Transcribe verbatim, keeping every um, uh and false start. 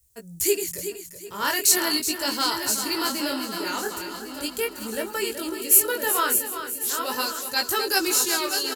आरक्षणलिपिकः अग्रिमदिनं यावत् टिकेट् विलम्बयितुं विस्मृतवान्। श्वः कथं गमिष्यामि?